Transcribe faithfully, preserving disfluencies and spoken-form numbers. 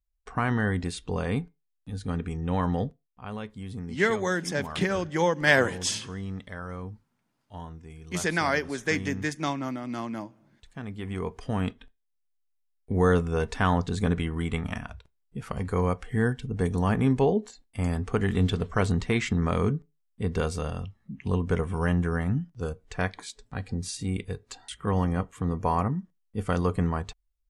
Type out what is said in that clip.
Primary display is going to be normal. I like using the Your words have killed your marriage. Green arrow on the left. You said, no, it was, they did this. No, no, no, no, no. To kind of give you a point where the talent is going to be reading at. If I go up here to the big lightning bolt and put it into the presentation mode, it does a little bit of rendering. The text, I can see it scrolling up from the bottom. If I look in my